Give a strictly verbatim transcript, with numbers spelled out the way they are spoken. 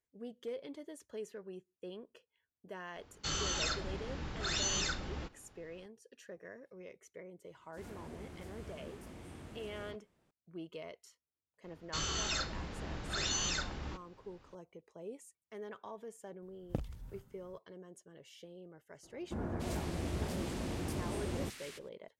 we get into this place where we think that we're regulated, and then we experience a trigger, or we experience a hard moment in our day, and we get kind of knocked off of access to that calm, cool, collected place. And then all of a sudden we we feel an immense amount of shame or frustration with ourselves because now we're dysregulated.